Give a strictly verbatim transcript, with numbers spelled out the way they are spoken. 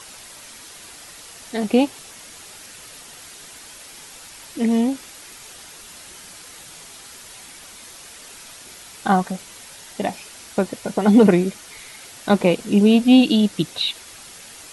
Oke. Mhm. Ah, ok. Gracias, porque está sonando horrible. Ok, Luigi y Peach.